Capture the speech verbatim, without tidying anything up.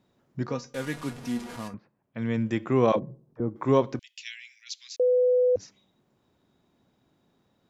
because every good deed counts. And when they grow up, they'll grow up to be caring, responsible.